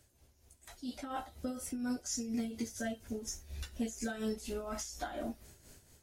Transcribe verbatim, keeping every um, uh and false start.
He taught both monks and lay disciples his Lion's roar style.